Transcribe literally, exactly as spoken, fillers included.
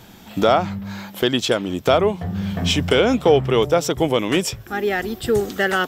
Da? Felicia Militaru și pe încă o preoteasă, cum vă numiți? Maria Riciu, de la